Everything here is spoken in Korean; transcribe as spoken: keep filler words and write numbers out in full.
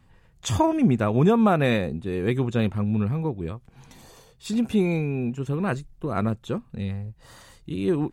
처음입니다. 오 년 만에 이제 외교부장이 방문을 한 거고요. 시진핑 주석은 아직도 안 왔죠. 예. 이게